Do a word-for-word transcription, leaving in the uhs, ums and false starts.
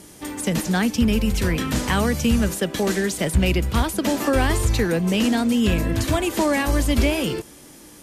Since nineteen eighty-three, our team of supporters has made it possible for us to remain on the air twenty-four hours a day.